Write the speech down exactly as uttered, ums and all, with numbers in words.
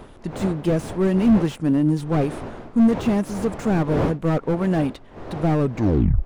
The two guests were an Englishman and his wife, whom the chances of travel had brought overnight to Valladolid.